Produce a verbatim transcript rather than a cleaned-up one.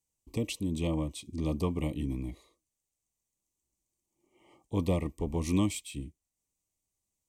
skutecznie działać dla dobra innych. O dar pobożności